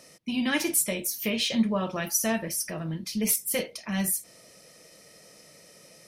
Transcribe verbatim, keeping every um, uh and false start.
The United States Fish and Wildlife Service government lists it as